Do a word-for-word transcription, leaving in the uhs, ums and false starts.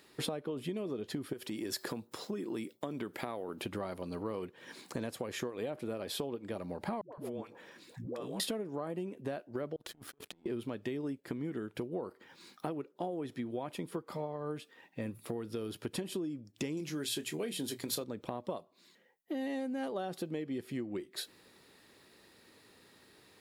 motorcycles, you know that a two fifty is completely underpowered to drive on the road, and that's why shortly after that I sold it and got a more powerful one. But when I started riding that Rebel two fifty, it was my daily commuter to work. I would always be watching for cars and for those potentially dangerous situations that can suddenly pop up. And that lasted maybe a few weeks.